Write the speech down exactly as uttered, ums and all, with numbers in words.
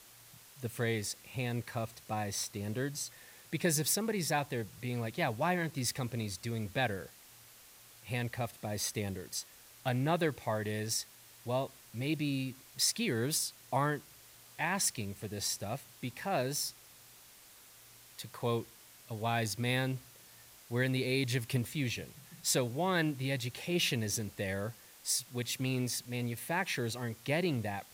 the phrase handcuffed by standards, because if somebody's out there being like, yeah, why aren't these companies doing better? Handcuffed by standards. Another part is, well, maybe skiers aren't asking for this stuff because, to quote a wise man, we're in the age of confusion. So one, the education isn't there, which means manufacturers aren't getting that